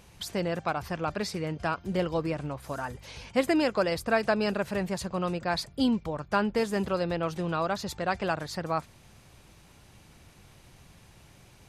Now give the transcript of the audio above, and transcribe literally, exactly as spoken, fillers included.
abstener para hacer la presidenta del Gobierno foral. Este miércoles trae también referencias económicas importantes. Dentro de menos de una hora se espera que la Reserva